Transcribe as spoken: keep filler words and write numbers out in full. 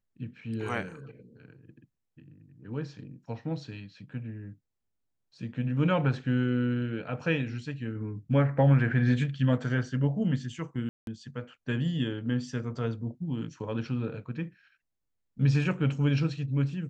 Et puis, Ouais. euh, et, et ouais, c'est, franchement, c'est c'est que du, c'est que du bonheur parce que, après, je sais que moi, par exemple, j'ai fait des études qui m'intéressaient beaucoup, mais c'est sûr que c'est pas toute ta vie, euh, même si ça t'intéresse beaucoup, il faut avoir des choses à, à côté. Mais c'est sûr que trouver des choses qui te motivent,